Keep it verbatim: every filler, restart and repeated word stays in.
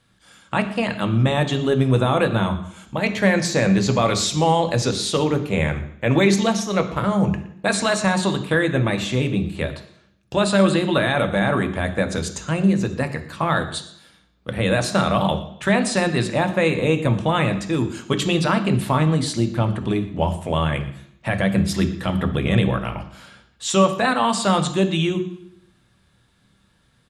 I can't imagine living without it now. My Transcend is about as small as a soda can and weighs less than a pound. That's less hassle to carry than my shaving kit. Plus, I was able to add a battery pack that's as tiny as a deck of cards. But hey, that's not all. Transcend is F A A compliant too, which means I can finally sleep comfortably while flying. Heck, I can sleep comfortably anywhere now. So if that all sounds good to you,